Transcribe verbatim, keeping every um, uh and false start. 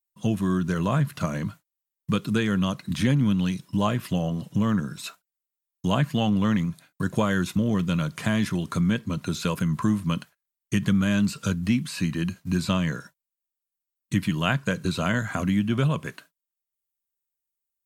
over their lifetime, but they are not genuinely lifelong learners. Lifelong learning requires more than a casual commitment to self-improvement. It demands a deep-seated desire. If you lack that desire, how do you develop it?